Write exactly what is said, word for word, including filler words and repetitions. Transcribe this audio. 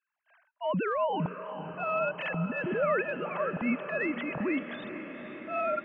On their own, uh, and this area is a heartbeat at eighteen weeks.